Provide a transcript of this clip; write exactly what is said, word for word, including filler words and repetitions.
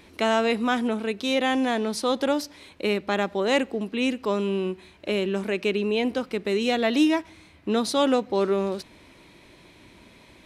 cada vez más nos requieran a nosotros eh, para poder cumplir con eh, los requerimientos que pedía la Liga, no solo por